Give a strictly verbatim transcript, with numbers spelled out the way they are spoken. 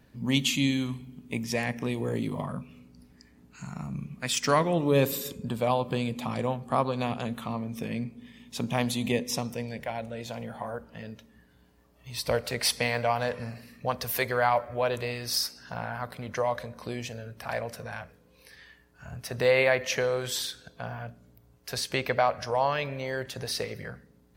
reach you exactly where you are. Um, I struggled with developing a title, probably not an uncommon thing. Sometimes you get something that God lays on your heart and you start to expand on it and want to figure out what it is. Uh, how can you draw a conclusion and a title to that? Uh, today I chose uh, to speak about drawing near to the Savior.